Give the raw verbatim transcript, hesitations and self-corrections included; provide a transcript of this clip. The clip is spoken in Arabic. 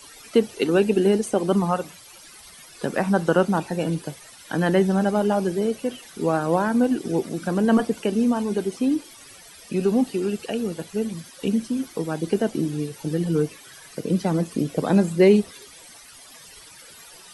تكتب الواجب اللي هي لسه واخداه النهارده. طب احنا اتدربنا على الحاجه امتى؟ انا لازم انا بقى اللي اقعد اذاكر و- واعمل و- وكمان لما تتكلمي مع المدرسين يلوموكي يقولوا لك ايوه ذاكري لهم انتي، وبعد كده ابقي حلي لها الواجب. طب انتي عملتي ايه؟ طب انا ازاي